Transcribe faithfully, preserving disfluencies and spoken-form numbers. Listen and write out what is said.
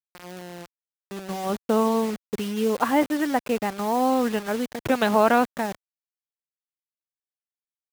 Un oso frío. Ah, esa es la que ganó Leonardo DiCaprio mejor Oscar.